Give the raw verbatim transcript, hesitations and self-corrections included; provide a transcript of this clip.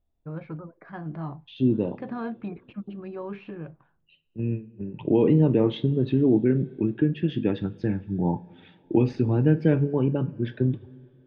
有的时候都能看到，是的，跟他们比什么什么优势。嗯，嗯我印象比较深的，其实我个人我个人确实比较喜欢自然风光，我喜欢，但自然风光一般不会是跟团，